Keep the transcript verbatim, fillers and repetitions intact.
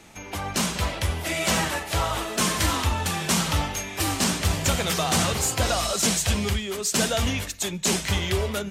Talking about Stella sitzt in Rio, Stella liegt in Tokio.